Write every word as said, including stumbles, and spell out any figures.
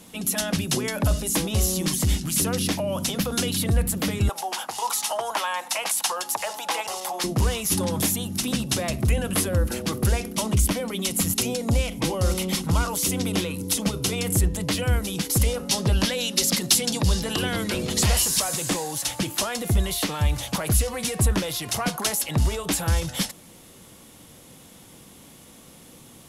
Time, beware of its misuse. Research all information that's available. Books online, experts, everyday to pull. Brainstorm, seek feedback, then observe. Reflect on experiences, then network. Model, simulate to advance in the journey. Stay up on the latest, continue in the learning. Specify the goals, define the finish line. Criteria to measure progress in real time.